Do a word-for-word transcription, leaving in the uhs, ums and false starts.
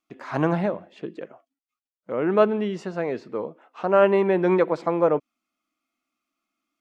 가능해요, 실제로. 얼마든지 이 세상에서도 하나님의 능력과 상관없이